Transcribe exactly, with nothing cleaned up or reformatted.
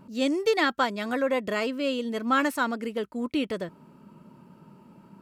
എന്തിനാപ്പാ ഞങ്ങളുടെ ഡ്രൈവ് വേയിൽ നിർമ്മാണ സാമഗ്രികൾ കൂട്ടിയിട്ടത്?